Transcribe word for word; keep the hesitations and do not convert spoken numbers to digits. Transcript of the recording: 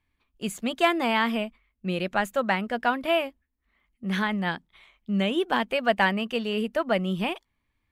इसमें क्या नया है, मेरे पास तो बैंक अकाउंट है। ना ना, नई बातें बताने के लिए ही तो बनी है।